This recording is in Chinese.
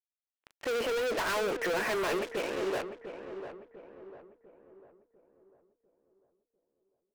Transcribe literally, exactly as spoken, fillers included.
这个相当于打五折，还蛮便宜的。